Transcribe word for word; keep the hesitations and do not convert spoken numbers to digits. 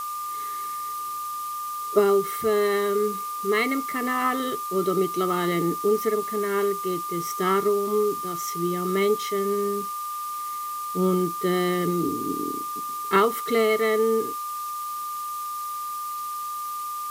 Auf ähm, meinem Kanal oder mittlerweile in unserem Kanal geht es darum, dass wir Menschen und ähm, aufklären